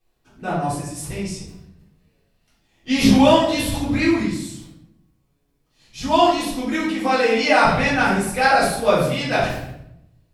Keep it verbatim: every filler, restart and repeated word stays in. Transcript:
da nossa existência. E João descobriu isso. João descobriu que valeria a pena arriscar a sua vida